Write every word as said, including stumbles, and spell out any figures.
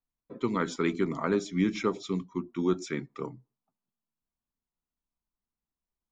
als regionales Wirtschafts- und Kulturzentrum.